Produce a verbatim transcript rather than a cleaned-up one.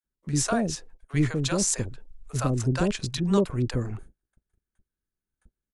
Besides, we have just said that the Duchess did not return.